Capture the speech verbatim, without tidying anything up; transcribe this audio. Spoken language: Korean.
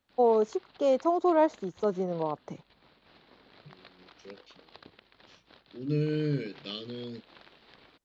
더 쉽게 청소를 할 수 있어지는 것 같아. 음, 그렇구나. 오늘 나는